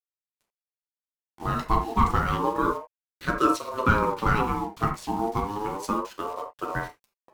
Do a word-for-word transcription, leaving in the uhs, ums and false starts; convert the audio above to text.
Mein Familienvereinigung hat jetzt auch mit einem kleinen Taxiunternehmen sehr viel abgemacht.